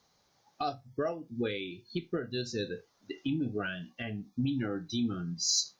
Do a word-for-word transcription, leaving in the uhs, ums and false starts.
Off-Broadway, he produced "The Immigrant" and "Minor Demons".